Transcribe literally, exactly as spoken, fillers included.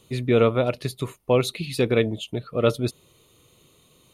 zbiorowe artystów polskich i zagranicznych oraz występów